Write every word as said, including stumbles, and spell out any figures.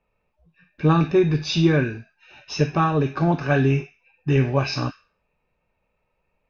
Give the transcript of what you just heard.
Plantées de tilleuls séparent les contre-allées des voies centrales.